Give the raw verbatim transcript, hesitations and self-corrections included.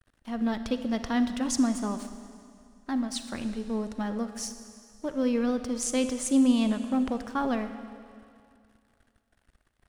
I have not taken the time to dress myself. I must frighten people with my looks. What will your relatives say to see me in a crumpled collar?"